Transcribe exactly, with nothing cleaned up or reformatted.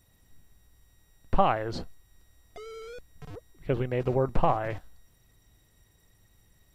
pies, because we made the word pie.